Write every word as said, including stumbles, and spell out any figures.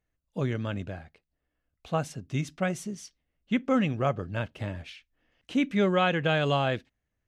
or your money back. Plus, at these prices, you're burning rubber, not cash. Keep your ride or die alive